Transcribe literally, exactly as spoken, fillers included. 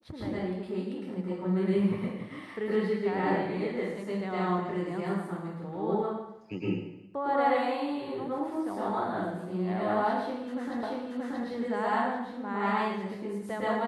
daí que aí, que não tem como ele prejudicar ele, sempre tem uma presença muito boa. Porém, não funciona, assim, eu acho que infantilizaram demais, acho que o sistema